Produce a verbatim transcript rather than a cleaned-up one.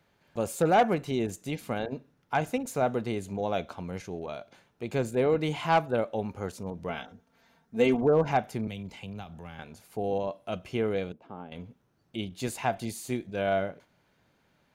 But celebrity is different. I think celebrity is more like commercial work because they already have their own personal brand. They will have to maintain that brand for a period of time. It just have to suit their